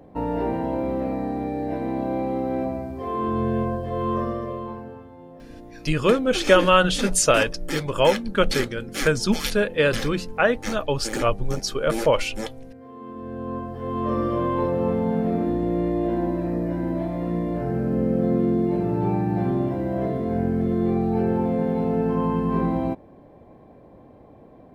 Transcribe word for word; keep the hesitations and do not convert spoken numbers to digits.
Die römisch-germanische Zeit im Raum Göttingen versuchte er durch eigene Ausgrabungen zu erforschen.